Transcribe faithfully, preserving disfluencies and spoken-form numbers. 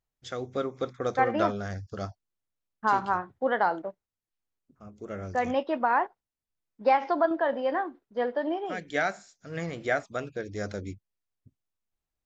अच्छा, ऊपर ऊपर थोड़ा कर थोड़ा दिया। डालना है पूरा। हाँ ठीक है। हाँ, पूरा डाल दो। हाँ, पूरा डाल दिया। करने के बाद गैस तो बंद कर दिए ना, जल तो नहीं हाँ, रही। गैस नहीं नहीं, गैस बंद कर दिया था अभी।